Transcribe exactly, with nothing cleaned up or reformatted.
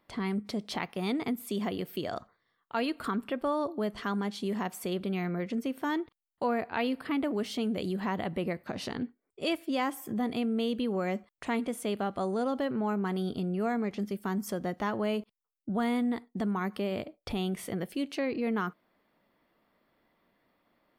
time to check in and see how you feel. Are you comfortable with how much you have saved in your emergency fund? Or are you kind of wishing that you had a bigger cushion? If yes, then it may be worth trying to save up a little bit more money in your emergency fund so that that way, when the market tanks in the future, you're not.